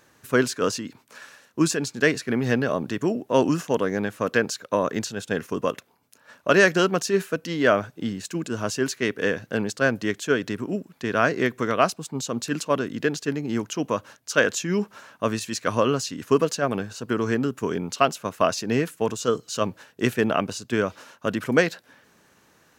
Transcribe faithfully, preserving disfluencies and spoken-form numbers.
forelskede os i. Udsendelsen i dag skal nemlig handle om D B U og udfordringerne for dansk og international fodbold. Og det har jeg glædet mig til, fordi jeg i studiet har selskab af administrerende direktør i D B U. Det er dig, Erik Bøger Rasmussen, som tiltrådte i den stilling i oktober treogtyve. Og hvis vi skal holde os i fodboldtermerne, så blev du hentet på en transfer fra Genève, hvor du sad som F N-ambassadør og diplomat.